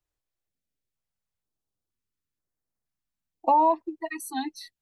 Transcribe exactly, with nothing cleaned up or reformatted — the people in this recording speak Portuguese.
Oh, que interessante.